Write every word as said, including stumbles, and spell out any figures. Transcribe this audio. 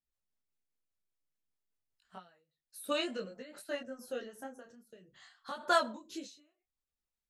Hayır. Soyadını, direkt soyadını söylesen zaten soyadı. Hatta bu kişi